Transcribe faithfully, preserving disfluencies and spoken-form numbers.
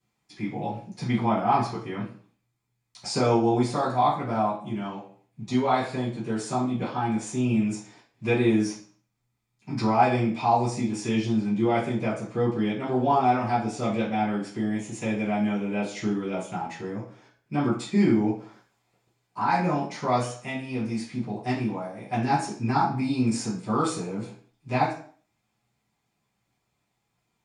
people, to be quite honest with you. So when we start talking about, you know, do I think that there's somebody behind the scenes that is driving policy decisions, and do I think that's appropriate? Number one, I don't have the subject matter experience to say that I know that that's true or that's not true. Number two, I don't trust any of these people anyway, and that's not being subversive. That's